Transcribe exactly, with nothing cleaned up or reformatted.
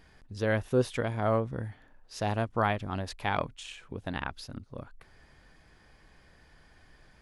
Zarathustra, however, sat upright on his couch with an absent look.